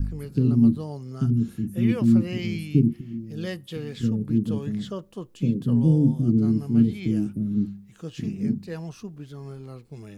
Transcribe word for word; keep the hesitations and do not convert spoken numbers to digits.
della Madonna, e io farei leggere subito il sottotitolo ad Anna Maria, e così entriamo subito nell'argomento.